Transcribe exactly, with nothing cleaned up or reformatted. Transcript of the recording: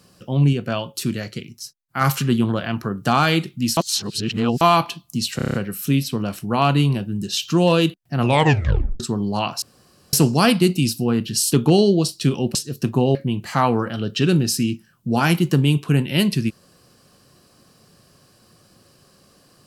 only about two decades. After the Yongle Emperor died, these stopped, these treasure fleets were left rotting and then destroyed, and a lot of treasures were lost. So why did these voyages? The goal was to open. If the goal being power and legitimacy, why did the Ming put an end to these?